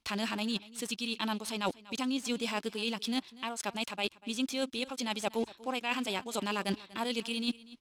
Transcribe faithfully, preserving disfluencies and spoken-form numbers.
थानो हानायनि सोरजिगिरि आनान गसाइनाव बिथांनि जिउ देहा गोग्गोयै लाखिनो आरज गाबनाय थाबाय। मिजिंथियो बे फावथिना बिजाबखौ फरायग्रा हान्जाया बजबना लागोन आरो लिरगिरिनि